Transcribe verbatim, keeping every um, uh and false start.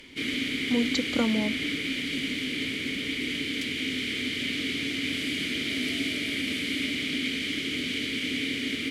Мультик про Мо.